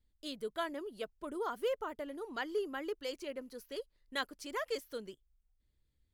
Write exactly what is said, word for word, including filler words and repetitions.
ఈ దుకాణం ఎప్పుడూ అవే పాటలను మళ్లీ మళ్లీ ప్లే చేయడం చూస్తే నాకు చిరాకేస్తుంది.